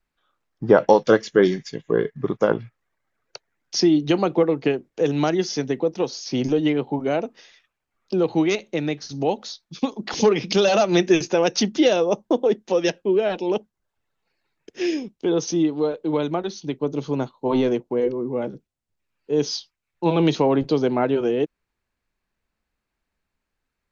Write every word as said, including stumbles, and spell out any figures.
Ya otra experiencia, fue brutal. Sí, yo me acuerdo que el Mario sesenta y cuatro sí lo llegué a jugar. Lo jugué en Xbox porque claramente estaba chipeado y podía jugarlo. Pero sí, igual, igual Mario sesenta y cuatro fue una joya de juego, igual. Es uno de mis favoritos de Mario, de